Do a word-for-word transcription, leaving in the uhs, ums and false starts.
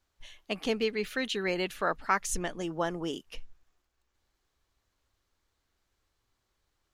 and can be refrigerated for approximately one week.